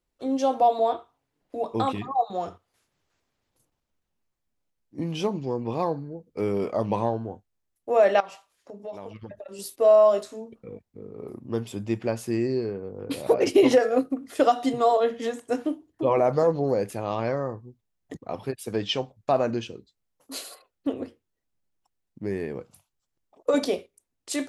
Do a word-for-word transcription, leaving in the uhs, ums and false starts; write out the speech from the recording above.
une jambe en moins ou un Ok. bras en moins. Une jambe ou un bras en moins? Euh, un bras en moins, Ouais, large, pour pouvoir continuer largement. à faire du sport et tout. Euh, même se déplacer. euh, à- Oui, j'avoue, plus rapidement, juste. Genre la main, bon, elle sert à rien. Après, ça va être chiant pour pas mal de choses. Oui. Mais ouais. Ok. Tu